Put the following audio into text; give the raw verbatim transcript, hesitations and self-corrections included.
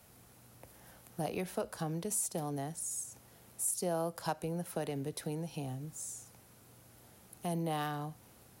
Let your foot come to stillness, still cupping the foot in between the hands. And now,